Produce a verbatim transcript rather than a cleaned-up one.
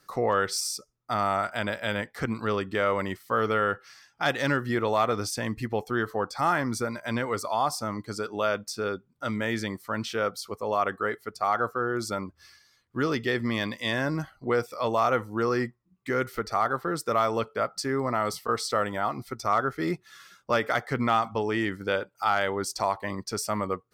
course, uh, and it, and it couldn't really go any further. I'd interviewed a lot of the same people three or four times, and, and it was awesome because it led to amazing friendships with a lot of great photographers and really gave me an in with a lot of really good photographers that I looked up to when I was first starting out in photography. Like, I could not believe that I was talking to some of the